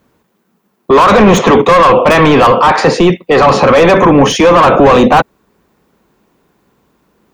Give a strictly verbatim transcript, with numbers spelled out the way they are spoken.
L'òrgan instructor del Premi del Accessit és el Servei de Promoció de la Qualitat